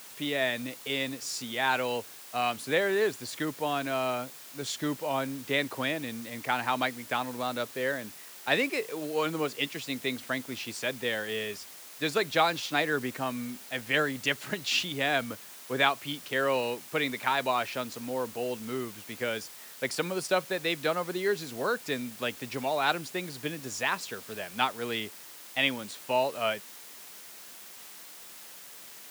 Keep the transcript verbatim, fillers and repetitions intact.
P N in Seattle. Um, so there it is, the scoop on uh, the scoop on Dan Quinn and, and kind of how Mike Macdonald wound up there. And I think it, one of the most interesting things, frankly, she said there is, does like John Schneider become a very different G M without Pete Carroll putting the kibosh on some more bold moves? Because like some of the stuff that they've done over the years has worked, and like the Jamal Adams thing has been a disaster for them. Not really anyone's fault. Uh,